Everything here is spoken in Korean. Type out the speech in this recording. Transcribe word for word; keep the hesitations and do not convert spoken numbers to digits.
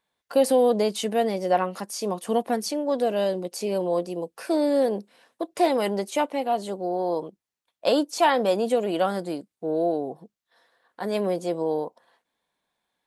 그래서 내 주변에 이제 나랑 같이 막 졸업한 친구들은 뭐 지금 어디 뭐 큰 호텔 뭐 이런 데 취업해 가지고 에이치알 매니저로 일하는 애도 있고 아니면 이제 뭐